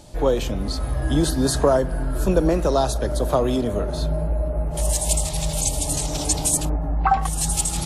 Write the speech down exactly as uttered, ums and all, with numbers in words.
Equations used to describe fundamental aspects of our universe.